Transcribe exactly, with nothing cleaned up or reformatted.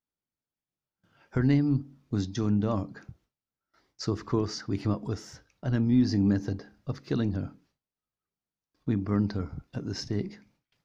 Her name was Joan d'Arc, so of course we came up with an amusing method of killing her. We burned her at the stake.